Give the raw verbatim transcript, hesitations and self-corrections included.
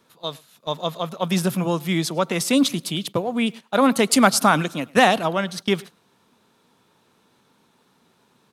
of, of, of, of these different worldviews, what they essentially teach. But what we, I don't want to take too much time looking at that. I want to just give